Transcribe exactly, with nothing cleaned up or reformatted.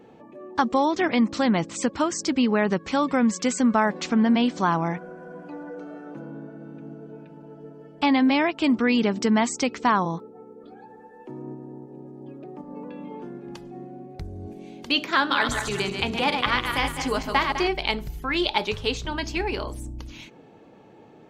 A boulder in Plymouth supposed to be where the Pilgrims disembarked from the Mayflower. An American breed of domestic fowl. Become our student and get access to effective and free educational materials.